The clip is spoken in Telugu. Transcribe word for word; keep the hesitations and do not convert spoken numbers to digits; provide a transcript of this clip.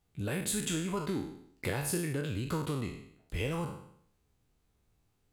Light switch వేయవద్దు. Gas cylinder leak అవుతోంది. పేలవదు.